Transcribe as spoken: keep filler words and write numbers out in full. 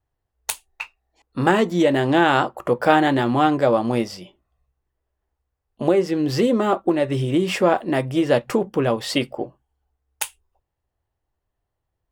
Maji yanang'aa kutokana na mwanga wa mwezi. Mwezi mzima unadhihirishwa na giza tupu la usiku.